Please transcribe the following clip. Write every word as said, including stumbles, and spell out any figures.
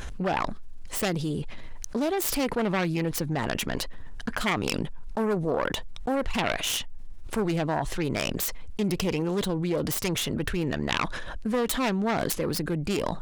"Well," said he, "let us take one of our units of management, a commune, or a ward, or a parish, for we have all three names, indicating the little real distinction between them now, though time was there was a good deal.